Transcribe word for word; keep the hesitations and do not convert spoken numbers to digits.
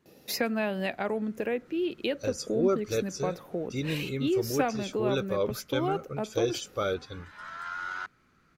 Профессиональная ароматерапия – это комплексный подход. И самый главный постулат о том, что